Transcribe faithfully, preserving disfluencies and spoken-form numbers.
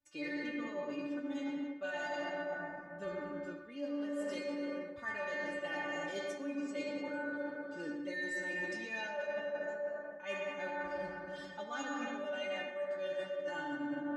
scared people away from it, but the, the realistic part of it is that it's going to take work. There's an idea, I, I, a lot of people that I have worked with, um,